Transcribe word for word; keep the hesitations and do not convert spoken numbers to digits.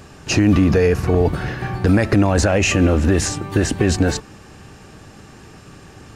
Opportunity there for the mechanisation of this, this business.